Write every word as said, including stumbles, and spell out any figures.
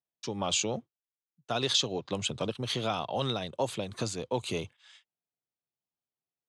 שהוא משהו, תהליך שירות, לא משנה, תהליך מחירה, אונליין, אופליין, כזה, אוקיי.